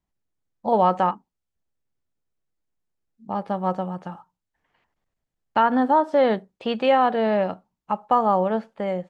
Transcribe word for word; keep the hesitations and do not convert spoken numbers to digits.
어, 맞아. 맞아, 맞아, 맞아. 나는 사실 디디알을 아빠가 어렸을 때